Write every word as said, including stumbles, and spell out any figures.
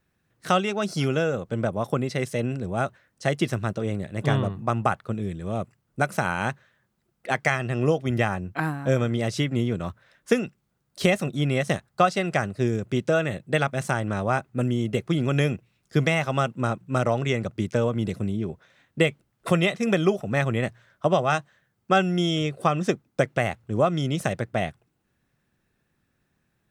เขาเรียกว่าฮีลเลอร์เป็นแบบว่าคนที่ใช้เซนส์หรือว่าใช้จิตสัมผัสตัวเองเนี่ยในการแบบบำบัดคนอื่นหรือว่ารักษาอาการทางโลกวิญญาณเออมันมีอาชีพนี้อยู่เนาะซึ่งเคสของอีเนสเนี่ยก็เช่นกันคือปีเตอร์เนี่ยได้รับแอสไซน์มาว่ามันมีเด็กผู้หญิงคนนึงคือแม่เขามามามาร้องเรียนกับปีเตอร์ว่ามีเด็กคนนี้อยู่เด็กคนนี้ซึ่งเป็นลูกของแม่คนนี้เนี่ยเขาบอกว่ามันมีความรู้สึกแปลกๆหรือว่ามีนิสัยแปลก